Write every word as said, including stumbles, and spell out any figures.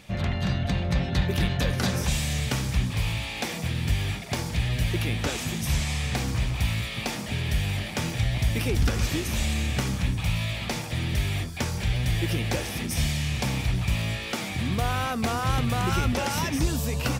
He can't touch this. He can't touch this. He can't touch this. He can't touch this. My, my, my, my music.